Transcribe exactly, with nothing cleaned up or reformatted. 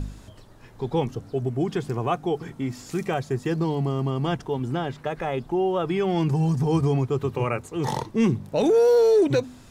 Kokomso, obučeš se ovako i slikaš se s jednom ma, mačkom, znaš kakav je ko avion dvomotorac. Mm. Au, da